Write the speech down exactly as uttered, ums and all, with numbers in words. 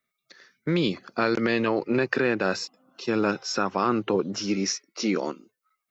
Mi, almenaŭ, ne kredas, ke la savanto diris tion.